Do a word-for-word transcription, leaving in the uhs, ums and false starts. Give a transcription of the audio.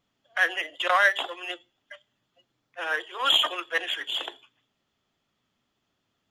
and enjoyed so many uh, useful benefits.